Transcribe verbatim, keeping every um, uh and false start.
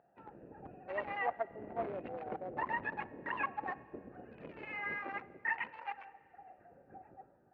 واحد